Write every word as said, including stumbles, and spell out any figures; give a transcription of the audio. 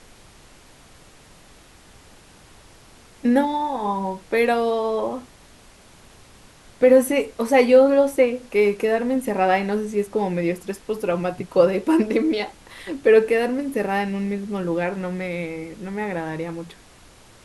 No, pero, pero sí, o sea, yo lo sé, que quedarme encerrada, y no sé si es como medio estrés postraumático de pandemia, pero quedarme encerrada en un mismo lugar no me, no me agradaría mucho.